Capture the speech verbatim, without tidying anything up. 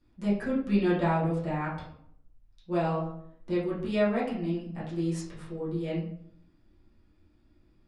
There could be no doubt of that. Well, there would be a reckoning, at least before the end.